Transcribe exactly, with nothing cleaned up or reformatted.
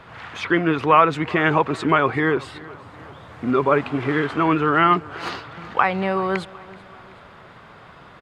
screaming as loud as we can, hoping somebody will hear us. Nobody can hear us, no one's around. I knew it was